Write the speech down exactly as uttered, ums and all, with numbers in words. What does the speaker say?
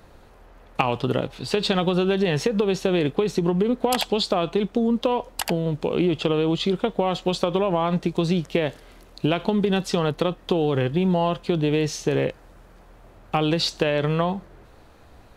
Autodrive. Se c'è una cosa del genere, se doveste avere questi problemi qua, spostate il punto un po', io ce l'avevo circa qua, spostatelo avanti così che la combinazione trattore rimorchio deve essere all'esterno